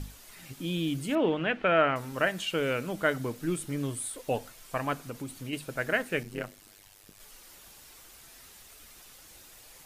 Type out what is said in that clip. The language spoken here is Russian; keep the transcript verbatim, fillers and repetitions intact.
И делал он это раньше, ну, как бы плюс-минус ок. Формата, допустим, есть фотография, где